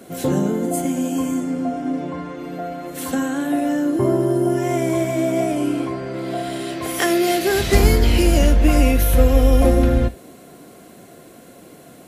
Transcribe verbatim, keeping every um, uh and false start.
Floating far away, I've never been here before.